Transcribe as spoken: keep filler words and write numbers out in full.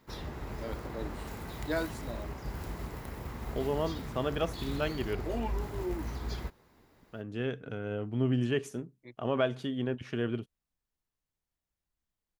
Evet olur. Gelsin abi. O zaman sana biraz filmden geliyorum. Olur olur. Bence e, bunu bileceksin. Ama belki yine düşürebilirim.